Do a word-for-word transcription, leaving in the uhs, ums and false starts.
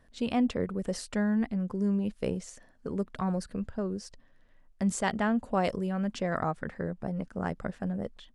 She entered with a stern and gloomy face that looked almost composed, and sat down quietly on the chair offered her by Nikolai Parfenovitch.